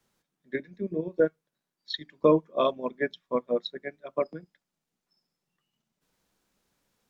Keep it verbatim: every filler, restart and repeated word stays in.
Didn't you know that she took out a mortgage for her second apartment?